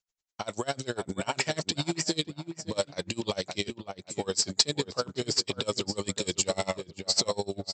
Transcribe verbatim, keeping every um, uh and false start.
I'd rather not have to use it, but I do like it. Like for its intended purpose, it does a really good job. So